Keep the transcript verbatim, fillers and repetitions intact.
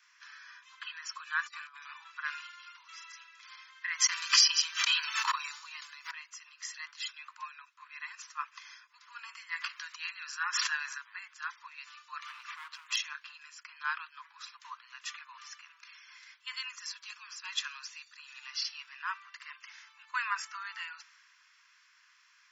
Kineskoj nacionalnoj obrani i vojsci. Predsjednik Xi Jinping, koji je ujedno i predsjednik Središnjeg vojnog povjerenstva, u ponedjeljak je dodijelio zastave za pet zapovjednih borbenih područja Kineske narodno-oslobodilačke vojske. Jedinice su tijekom svečanosti primile Xijeve naputke u kojima stoji da je